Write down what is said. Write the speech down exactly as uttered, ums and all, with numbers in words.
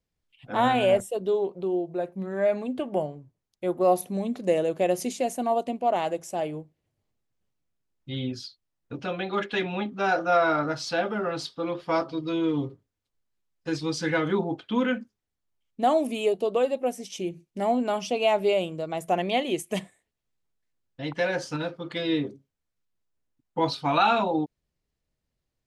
Ah, Ah, essa do, do Black Mirror é muito bom. Eu gosto muito dela. Eu quero assistir essa nova temporada que saiu. isso. Eu também gostei muito da, da, da Severance pelo fato do. Não sei se você já viu Ruptura. Não vi, eu tô doida pra assistir. Não, não cheguei a ver ainda, mas tá na minha lista. É interessante porque. Posso falar? Ou...